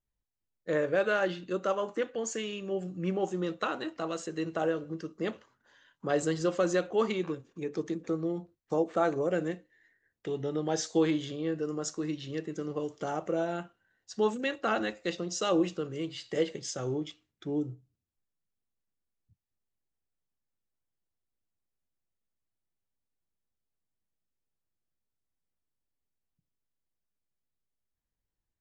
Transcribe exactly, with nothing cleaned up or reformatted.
É verdade. Eu tava um tempão sem mov- me movimentar, né? Tava sedentário há muito tempo, mas antes eu fazia corrida e eu tô tentando voltar agora, né? Tô dando mais corridinha, dando mais corridinha, tentando voltar pra se movimentar, né? Questão de saúde também, de estética de saúde, tudo.